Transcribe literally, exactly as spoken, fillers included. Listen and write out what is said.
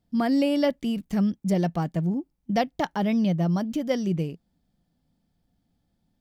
ಮಲ್ಲೇಲ ತೀರ್ಥಂ ಜಲಪಾತವು ದಟ್ಟ ಅರಣ್ಯದ ಮಧ್ಯದಲ್ಲಿದೆ.